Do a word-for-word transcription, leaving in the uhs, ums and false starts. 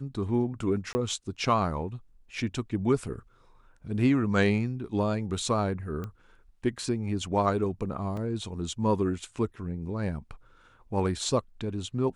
to whom to entrust the child, she took him with her, and he remained lying beside her, fixing his wide-open eyes on his mother's flickering lamp, while he sucked at his milk